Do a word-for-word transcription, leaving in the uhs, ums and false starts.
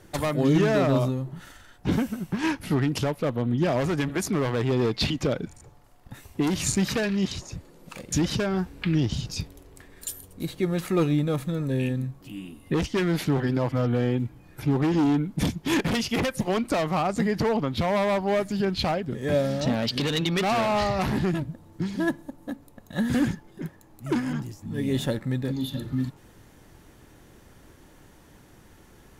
aber mir. Oder so. Florin glaubt aber mir. Außerdem wissen wir doch, wer hier der Cheater ist. Ich sicher nicht. Sicher nicht. Ich gehe mit Florin auf eine Lane. Ich gehe mit Florin auf eine Lane. Florin. Ich gehe jetzt runter, Hase geht hoch, dann schauen wir mal, wo er sich entscheidet. Ja. Tja, ich gehe dann in die Mitte. Dann gehe ich halt mit. Ich halt mit.